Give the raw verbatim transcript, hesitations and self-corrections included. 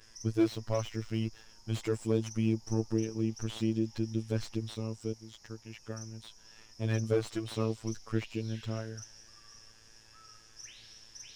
With this apostrophe, Mister Fledgeby appropriately proceeded to divest himself of his Turkish garments and invest himself with Christian attire.